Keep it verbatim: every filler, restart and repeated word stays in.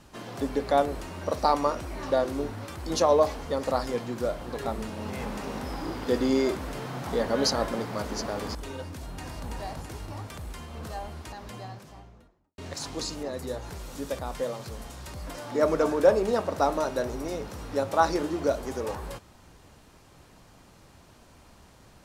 deg-degan pertama dan insya Allah yang terakhir juga untuk kami. Jadi ya kami sangat menikmati sekali. Eksekusinya aja di T K P langsung. Ya mudah-mudahan ini yang pertama dan ini yang terakhir juga gitu loh.